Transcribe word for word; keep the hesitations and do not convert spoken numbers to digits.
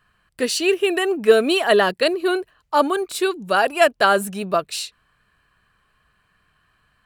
کٔشیٖر ہٕنٛدٮ۪ن گٲمی علاقن ہُنٛد امن چھ واریاہ تازگی بخش۔